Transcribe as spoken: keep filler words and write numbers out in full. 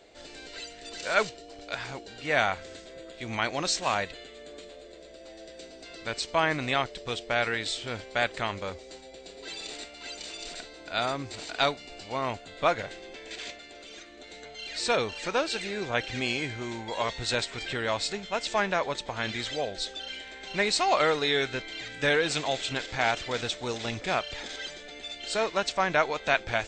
Uh, uh, yeah. You might want to slide. That spine and the octopus batteries, uh, bad combo. Um, oh, well, bugger. So, for those of you like me who are possessed with curiosity, let's find out what's behind these walls. Now, you saw earlier that there is an alternate path where this will link up. So, let's find out what that path